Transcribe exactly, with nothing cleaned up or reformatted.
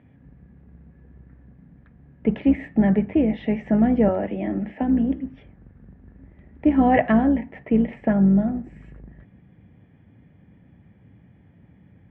De kristna beter sig som man gör i en familj. Vi har allt tillsammans.